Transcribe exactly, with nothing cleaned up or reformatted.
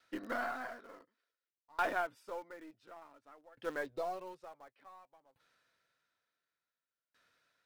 man. I have so many jobs. I work at McDonald's. I'm a cop. I'm a